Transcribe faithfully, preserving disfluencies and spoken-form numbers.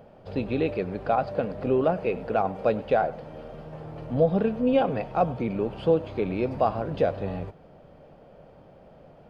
जिले के विकासखंड किलोला के ग्राम पंचायत मोहरिया में अब भी लोग शौच के लिए बाहर जाते हैं।